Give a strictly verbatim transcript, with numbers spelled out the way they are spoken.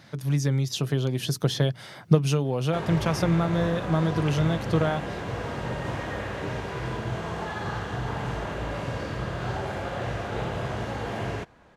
w Lidze Mistrzów, jeżeli wszystko się dobrze ułoży, a tymczasem mamy, mamy drużynę, która